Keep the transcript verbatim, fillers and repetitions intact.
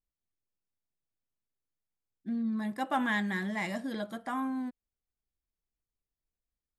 อืมมันก็ประมาณนั้นแหละก็คือเราก็ต้อง